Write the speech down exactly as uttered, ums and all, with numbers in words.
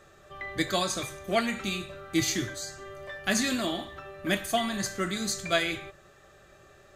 because of quality issues. As you know, metformin is produced by